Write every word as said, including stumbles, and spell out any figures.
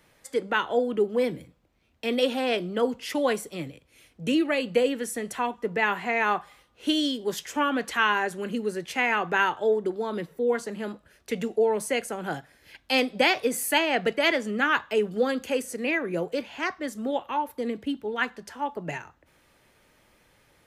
by older women, and they had no choice in it. DeRay Davison talked about how he was traumatized when he was a child by an older woman forcing him to do oral sex on her. And that is sad, but that is not a one-case scenario. It happens more often than people like to talk about.